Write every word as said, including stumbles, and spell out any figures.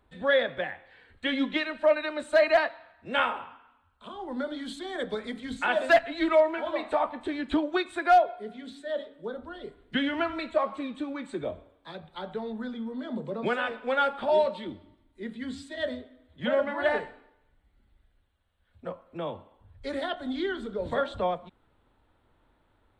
bread back. Do you get in front of them and say that? Nah. I don't remember you saying it, but if you said I it... Said, you don't remember me talking to you two weeks ago? If you said it, where the bread? Do you remember me talking to you two weeks ago? I, I don't really remember, but I'm when saying... I, when I called if, you... If you said it... You don't remember bread? that? No, no. It happened years ago. First off...